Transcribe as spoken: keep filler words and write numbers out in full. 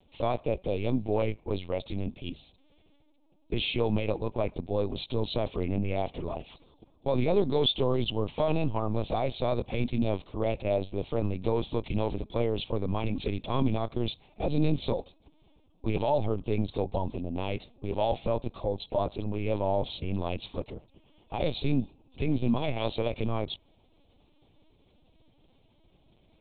thought that the young boy was resting in peace. This show made it look like the boy was still suffering in the afterlife. While the other ghost stories were fun and harmless, I saw the painting of Corette as the friendly ghost looking over the players for the Mining City Tommyknockers as an insult. We have all heard things go bump in the night. We have all felt the cold spots, and we have all seen lights flicker. I have seen things in my house that I cannot explain.